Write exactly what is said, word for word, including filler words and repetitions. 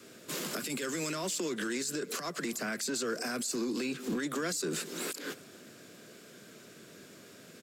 I think everyone also agrees that property taxes are absolutely regressive.